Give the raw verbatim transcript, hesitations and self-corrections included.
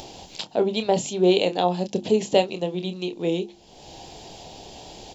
a really messy way and I'll have to place them in a really neat way